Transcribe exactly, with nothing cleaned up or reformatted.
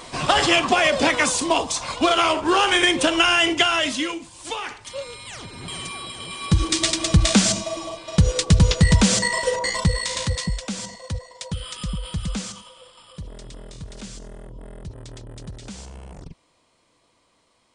I can't buy a pack of smokes without running into nine guys, you fuck!